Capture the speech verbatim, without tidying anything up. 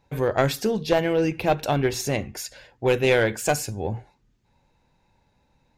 however, are still generally kept under sinks, where they are accessible.